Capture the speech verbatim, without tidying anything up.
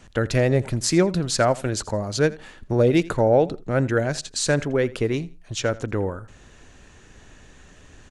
D'Artagnan concealed himself in his closet. Milady called, undressed, sent away Kitty, and shut the door.